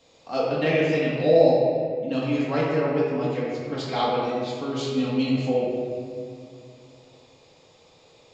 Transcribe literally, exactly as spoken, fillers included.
a, a negative thing at all. You know, he was right there with them, like Chris Godwin in his first, you know, meaningful